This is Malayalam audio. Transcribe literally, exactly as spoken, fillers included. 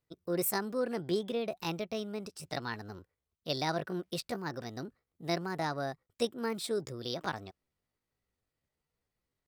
ഒരു സമ്പൂർണ്ണ ബി ഗ്രേഡ് എന്റർടൈൻമെന്റ് ചിത്രമാണെന്നും എല്ലാവർക്കും ഇഷ്ടമാകുമെന്നും നിർമ്മാതാവ് തിഗ്മാൻഷു ധൂലിയ പറഞ്ഞു.